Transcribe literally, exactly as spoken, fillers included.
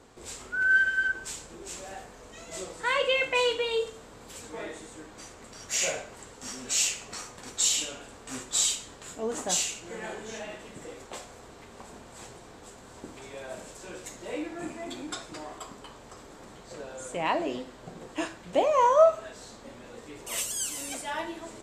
Hi there, baby. Alyssa. Sally. Belle.